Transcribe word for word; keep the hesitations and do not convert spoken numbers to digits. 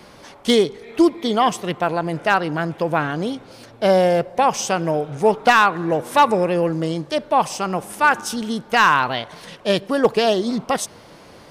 che tutti i nostri parlamentari mantovani eh, possano votarlo favorevolmente, possano facilitare eh, quello che è il passaggio